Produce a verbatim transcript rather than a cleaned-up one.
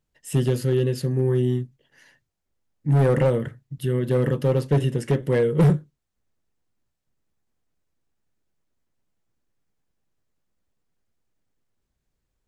Sí, yo soy en eso muy, muy ahorrador. Yo, yo ahorro todos los pesitos que puedo.